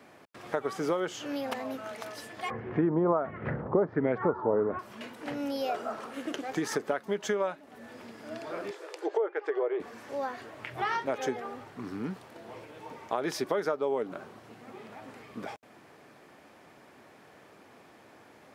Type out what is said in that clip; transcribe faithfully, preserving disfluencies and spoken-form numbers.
Kako se zoveš? Mila Nikolić. Ti, Mila, koje si mesto osvojila? Nijedno. Ti se takmičila? U kojoj kategoriji? U A. Znači, uh-huh. Ali si ipak zadovoljna? Da.